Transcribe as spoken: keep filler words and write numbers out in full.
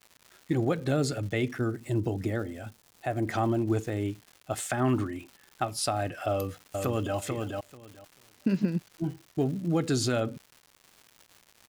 You know, what does a baker in Bulgaria have in common with a, a foundry outside of, of Philadelphia? Philadelphia. Philadelphia. Well, what does a